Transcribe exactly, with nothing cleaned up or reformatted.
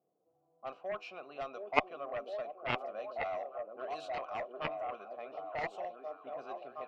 Unfortunately, on the popular website Craft of Exile, there is no outcome for the Tank Fossil because it can hit